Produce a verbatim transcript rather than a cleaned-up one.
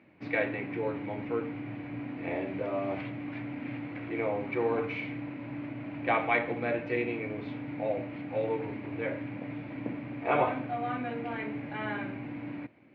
This guy named George Mumford, and uh, you know, George got Michael meditating, and it was all all over from there. Emma. Along, along those lines. Um,